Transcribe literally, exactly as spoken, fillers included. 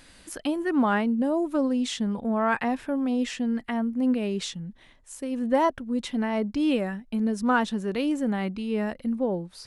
In the mind, no volition or affirmation and negation, save that which an idea, inasmuch as it is an idea, involves.